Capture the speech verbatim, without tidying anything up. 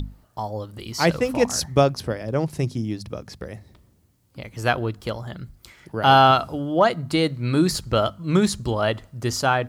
all of these so I think far. It's bug spray. I don't think he used bug spray. Yeah, because that would kill him. Right. Uh, what did Moose, bu- Moose Blood decide